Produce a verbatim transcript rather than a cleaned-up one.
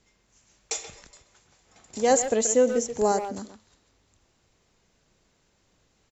я спросил бесплатно